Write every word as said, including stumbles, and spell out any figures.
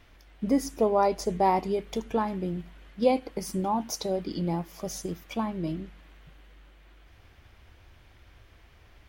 This provides a barrier to climbing, yet is not sturdy enough for safe climbing.